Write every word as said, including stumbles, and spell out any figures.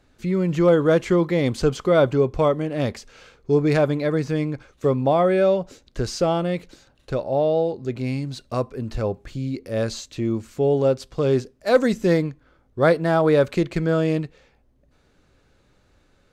If you enjoy retro games, subscribe to Apartment X. We'll be having everything from Mario to Sonic to all the games up until P S two. Full Let's Plays, everything. Right now we have Kid Chameleon